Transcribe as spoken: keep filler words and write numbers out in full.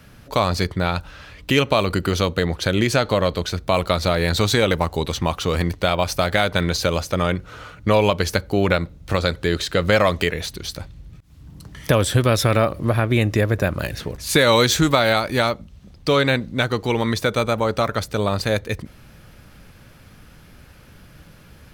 mukaan sitten nämä kilpailukykysopimuksen lisäkorotukset palkansaajien sosiaalivakuutusmaksuihin, niin tämä vastaa käytännössä sellaista noin nolla pilkku kuusi prosenttiyksikön veronkiristystä. Tämä olisi hyvä saada vähän vientiä vetämään ensi vuonna. Se olisi hyvä ja, ja toinen näkökulma, mistä tätä voi tarkastella on se, että, että